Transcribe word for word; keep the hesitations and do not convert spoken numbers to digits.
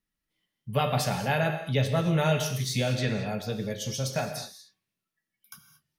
Va passar a l'àrab i es va donar als oficials generals de diversos estats.